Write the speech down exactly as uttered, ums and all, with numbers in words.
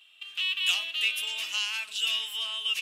dat dit voor haar zou vallen.